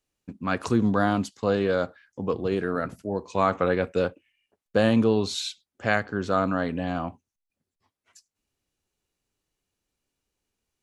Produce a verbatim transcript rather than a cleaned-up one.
my Cleveland Browns play uh, a little bit later around four o'clock, but I got the Bengals Packers on right now.